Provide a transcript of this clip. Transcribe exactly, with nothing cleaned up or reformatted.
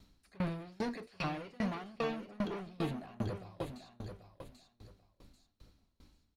Gemüse, Getreide, Mandeln und Oliven angebaut.